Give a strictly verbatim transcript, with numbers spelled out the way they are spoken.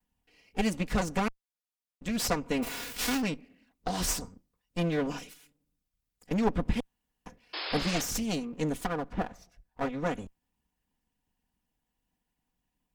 It is because God will do something truly awesome in your life. And you will prepare for that. And He is seeing in the final test. Are you ready?